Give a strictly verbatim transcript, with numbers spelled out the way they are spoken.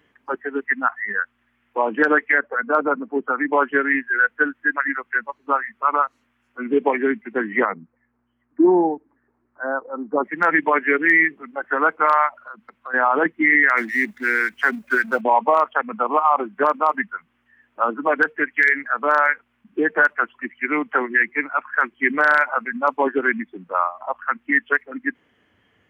په کې نه باجره کې تعداد د پوساري باجري د تل سیمري د په ځای سره د باجري تدریجان دو الزاتيناري باجري مثلا طياره کې اجيب چند دبابه چې مدرعه رجال نابتن زما دفتر کې ابا داتا تسقيف كيلو تو لكن ادخل كما ابن باجري مثل ده ادخل كي تشكل